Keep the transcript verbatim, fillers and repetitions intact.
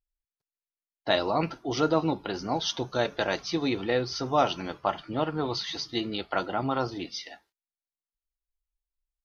Таиланд уже давно признал, что кооперативы являются важными партнерами в осуществлении программы развития.